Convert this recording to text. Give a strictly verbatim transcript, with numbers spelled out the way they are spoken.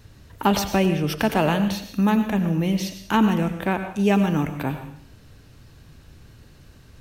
Als Països Catalans manca només a Mallorca i a Menorca.